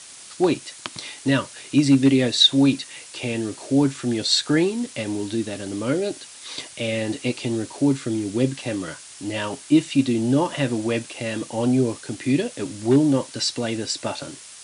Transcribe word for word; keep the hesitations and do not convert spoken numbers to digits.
Sweet. Now, EasyVideo Suite can record from your screen, and we'll do that in a moment, and it can record from your web camera. Now, if you do not have a webcam on your computer, it will not display this button.